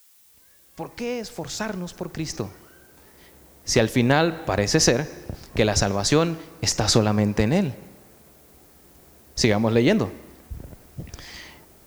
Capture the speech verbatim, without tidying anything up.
¿Por qué esforzarnos por Cristo? Si al final parece ser que la salvación está solamente en Él. Sigamos leyendo.